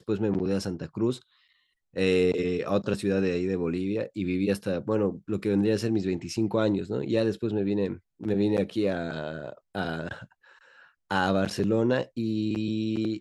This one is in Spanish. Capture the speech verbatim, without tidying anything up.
Después me mudé a Santa Cruz, eh, a otra ciudad de ahí de Bolivia, y viví hasta, bueno, lo que vendría a ser mis veinticinco años, ¿no? Y ya después me vine, me vine aquí a, a, a Barcelona y